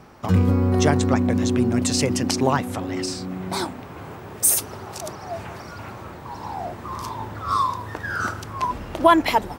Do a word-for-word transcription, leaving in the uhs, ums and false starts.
Judge Blackburn has been known to sentence life for less. No. One peddler.